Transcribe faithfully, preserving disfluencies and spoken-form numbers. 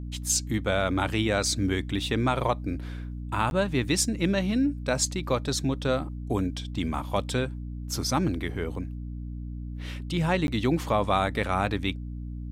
nichts über Marias mögliche Marotten, aber wir wissen immerhin, dass die Gottesmutter und die Marotte zusammengehören. Die heilige Jungfrau war gerade wegen